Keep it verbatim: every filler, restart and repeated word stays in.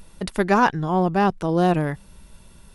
I'd forgotten all about the letter.